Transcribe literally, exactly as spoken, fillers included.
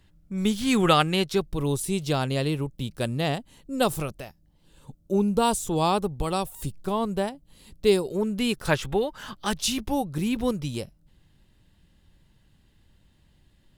मिगी उड़ानें च परोसी जाने आह्‌ली रुट्टी कन्नै नफरत ऐ। उं'दा सोआद बड़ा फिक्का होंदा ऐ ते उं'दी खशबो अजीबो-गरीब होंदी ऐ।